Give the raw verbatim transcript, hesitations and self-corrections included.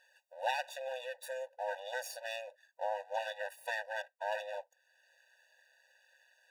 watching on YouTube or listening on one of your favorite audio